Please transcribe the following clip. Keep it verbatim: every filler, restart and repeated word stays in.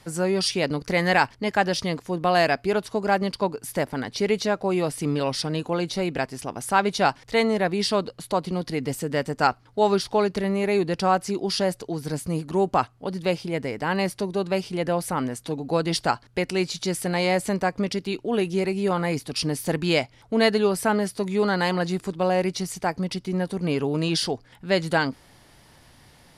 za još jednog trenera, nekadašnjeg fudbalera Pirotskog Radničkog Stefana Ćirića, koji osim Miloša Nikolića i Bratislava Savića trenira više od sto trideset deteta. U ovoj školi treniraju dečaci u šest uzrasnih grupa od dve hiljade jedanaestog do dve hiljade osamnaestog godišta. Petlići će se na jesen takmičiti u Ligi regiona Istočne Srbije. U nedelju osamnaestog juna najmlađi fudbaleri će se takmičiti na turniru u Nišu. Već dan